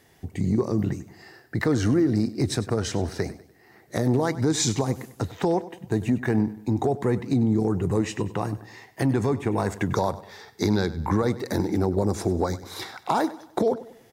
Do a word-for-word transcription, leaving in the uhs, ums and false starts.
to you only, because really it's a personal thing. And like this is like a thought that you can incorporate in your devotional time and devote your life to God in a great and in a wonderful way. I caught